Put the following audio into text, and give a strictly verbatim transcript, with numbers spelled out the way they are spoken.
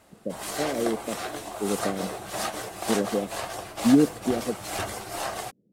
Tää uutta puhutaan sellaisia juttuja,